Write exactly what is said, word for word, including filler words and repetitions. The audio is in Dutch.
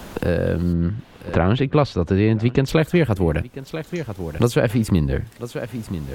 Um, trouwens, ik las dat het in het weekend slecht weer gaat worden. Dat is wel even iets minder. Dat is wel even iets minder.